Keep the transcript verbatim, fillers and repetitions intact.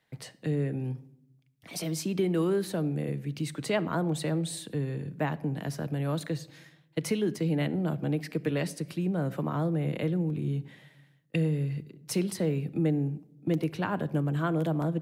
Øhm, altså jeg vil sige, det er noget, som øh, vi diskuterer meget i museumsverdenen, øh, altså at man jo også skal have tillid til hinanden, og at man ikke skal belaste klimaet for meget med alle mulige øh, tiltag, men, men det er klart, at når man har noget, der er meget